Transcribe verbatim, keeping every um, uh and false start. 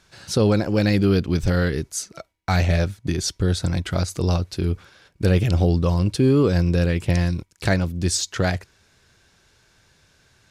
So when when I do it with her, it's I have this person I trust a lot to that I can hold on to and that I can kind of distract.